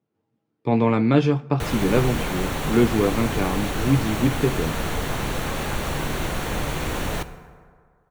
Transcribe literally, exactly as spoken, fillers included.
Pendant la majeure partie de l'aventure, le joueur incarne Woody Woodpecker.